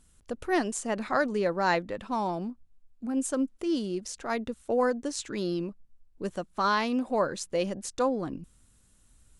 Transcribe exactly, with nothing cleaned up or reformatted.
The prince had hardly arrived at home when some thieves tried to ford the stream with a fine horse they had stolen.